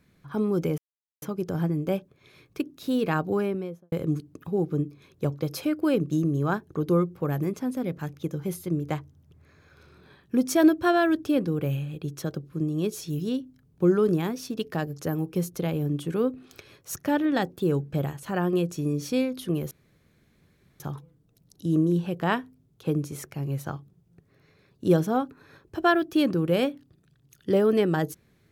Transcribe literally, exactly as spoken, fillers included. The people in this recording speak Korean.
한 무대에 서기도 하는데 특히 라보엠에서의 호흡은 역대 최고의 미미와 로돌포라는 찬사를 받기도 했습니다. 루치아노 파바로티의 노래, 리처드 보닝의 지휘, 볼로냐 시립가극장 오케스트라의 연주로 스카를라티의 오페라 사랑의 진실 중에서 이미 해가 겐지스강에서 이어서 파바로티의 노래 레오네